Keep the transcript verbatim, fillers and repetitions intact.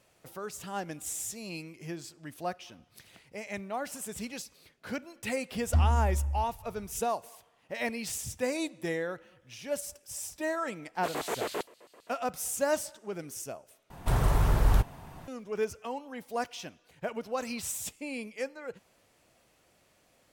first time and seeing his reflection. And, and Narcissus, he just couldn't take his eyes off of himself. And he stayed there just staring at himself, uh, obsessed with himself, with his own reflection, uh, with what he's seeing in the